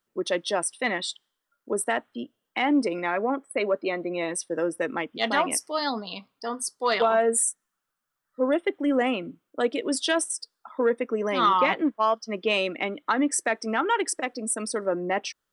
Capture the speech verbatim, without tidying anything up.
which I just finished, was that the ending, now I won't say what the ending is for those that might be yeah, playing it. Yeah, don't spoil me. Don't spoil. Was horrifically lame. Like, it was just horrifically lame. Aww. You get involved in a game, and I'm expecting, now I'm not expecting some sort of a Metroid